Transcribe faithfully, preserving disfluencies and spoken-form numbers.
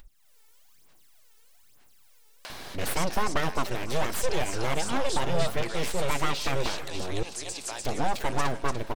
The central bank of Nigeria, Syria, you are the only body who is sulla caccia di to go for one public